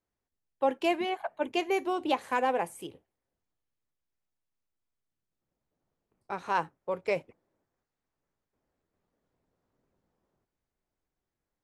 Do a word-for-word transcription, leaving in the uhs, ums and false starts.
¿Por qué, via- por qué debo viajar a Brasil? Ajá, ¿por qué?